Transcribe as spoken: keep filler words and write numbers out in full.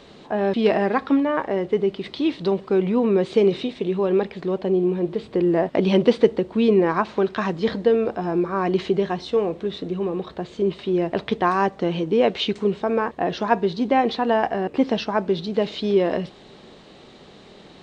في رقمنا زاد كيف كيف. دونك اليوم سينفيف اللي هو المركز الوطني لمهندسه لهندسه التكوين عفوا قاعد يخدم مع لي فيدراسيون بلوس اللي هما مختصين في القطاعات هذه باش يكون فما شعب جديده ان شاء الله، ثلاثه شعب جديده في